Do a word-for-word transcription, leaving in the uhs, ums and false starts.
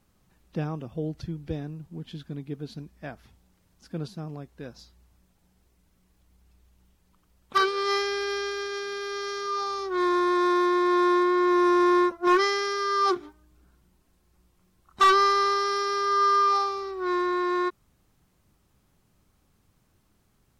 down to hole two bend, which is going to give us an F. It's going to sound like this.